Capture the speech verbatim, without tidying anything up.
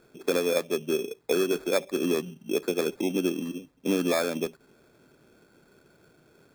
iskala hadda ayaga shacabka iyo ka kala soo gaday inay laayaan dadka